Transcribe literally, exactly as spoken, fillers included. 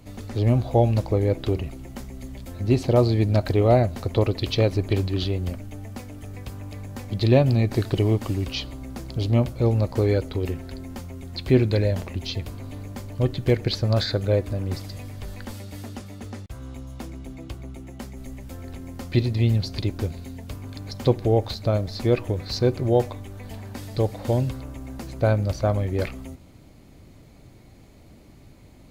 Жмем Home на клавиатуре. Здесь сразу видна кривая, которая отвечает за передвижение. Выделяем на этой кривой ключ. Жмем L на клавиатуре. Теперь удаляем ключи. Вот теперь персонаж шагает на месте. Передвинем стрипы. Stop Walk ставим сверху, Set Walk, Talk On ставим на самый верх.